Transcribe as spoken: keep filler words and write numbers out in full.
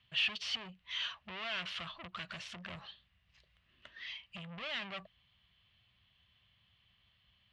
Shuki wafa ukakasigaho embwa yanga